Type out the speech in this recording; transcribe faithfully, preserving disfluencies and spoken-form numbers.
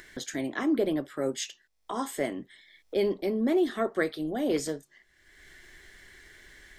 training, I'm getting approached often in, in many heartbreaking ways of